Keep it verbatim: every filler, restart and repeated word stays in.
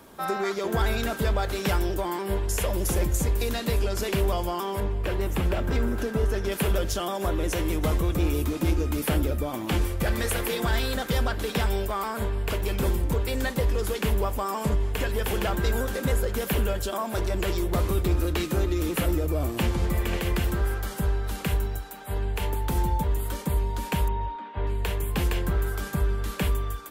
The way you wind up your body and gone, so sexy in the clothes that you are on. Girl, you full of beauty, me say you full of charm, and me say you a goodie, goodie, goodie from your bone. Girl, me say you wind up your body and gone, but you look good in the clothes where you are found. Girl, you full of beauty, me say you full of charm, and you know you a goodie, goodie, goodie from your bone.